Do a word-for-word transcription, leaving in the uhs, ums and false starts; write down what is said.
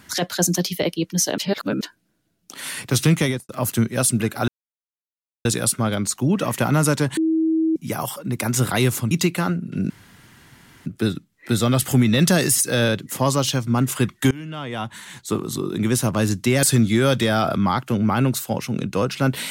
repräsentative Ergebnisse erhält. Das klingt ja jetzt auf den ersten Blick alles erstmal ganz gut. Auf der anderen Seite ja auch eine ganze Reihe von Politikern. Be- besonders prominenter ist äh, Forsa-Chef Manfred Güllner, ja so, so in gewisser Weise der Senior der Markt- und Meinungsforschung in Deutschland.